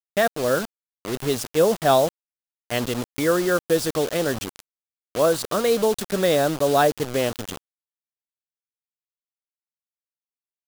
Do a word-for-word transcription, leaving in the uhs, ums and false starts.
Kepler, with his ill health and inferior physical energy, was unable to command the like advantages.